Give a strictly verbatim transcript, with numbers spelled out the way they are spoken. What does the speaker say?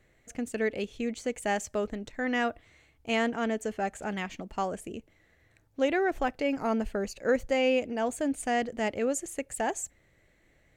It's considered a huge success both in turnout and on its effects on national policy. Later reflecting on the first Earth Day, Nelson said that it was a success.